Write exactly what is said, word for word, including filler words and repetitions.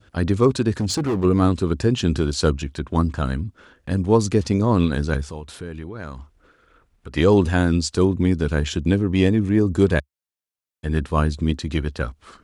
I devoted a considerable amount of attention to the subject at one time, and was getting on, as I thought, fairly well. But the old hands told me that I should never be any real good at it, and advised me to give it up.